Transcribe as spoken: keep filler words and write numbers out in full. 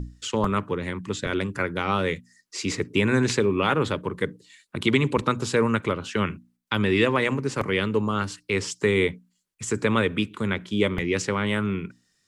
persona, por ejemplo, sea la encargada de si se tiene en el celular, o sea, porque aquí es bien importante hacer una aclaración. A medida vayamos desarrollando más este, este tema de Bitcoin aquí, a medida se vayan